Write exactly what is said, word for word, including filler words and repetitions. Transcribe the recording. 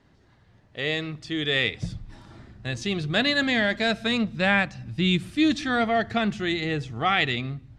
in two days. And it seems many in America think that the future of our country is riding